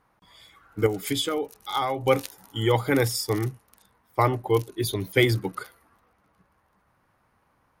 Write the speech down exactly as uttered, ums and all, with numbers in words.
The official Albert Johannesson fan club is on Facebook.